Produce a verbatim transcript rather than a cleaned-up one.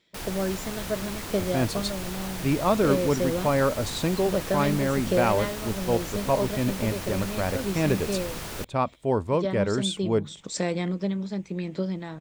The other would require a single primary ballot with both Republican and Democratic candidates. The top four vote-getters would